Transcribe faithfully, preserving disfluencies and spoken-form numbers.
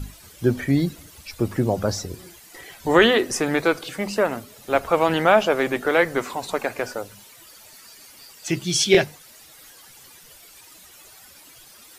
Depuis, je peux plus m'en passer. Vous voyez, c'est une méthode qui fonctionne. La preuve en image avec des collègues de France trois Carcassonne. C'est ici à